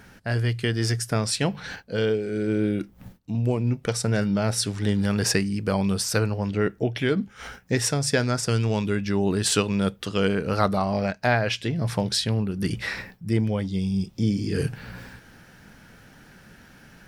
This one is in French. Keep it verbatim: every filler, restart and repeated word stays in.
avec euh, des extensions. Euh, moi, nous, personnellement, si vous voulez venir l'essayer, ben, on a Seven Wonders au club. Essentiellement, Seven Wonders Duel est sur notre euh, radar à acheter en fonction là, des, des moyens et... Euh,